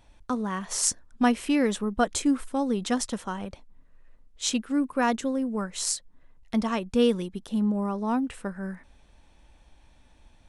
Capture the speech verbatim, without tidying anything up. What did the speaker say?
Alas, my fears were but too fully justified. She grew gradually worse, and I daily became more alarmed for her.